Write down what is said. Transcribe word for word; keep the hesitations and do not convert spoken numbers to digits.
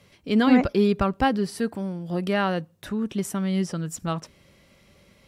Et non, ouais. il, et il parle pas de ceux qu'on regarde toutes les cinq minutes sur notre smartphone.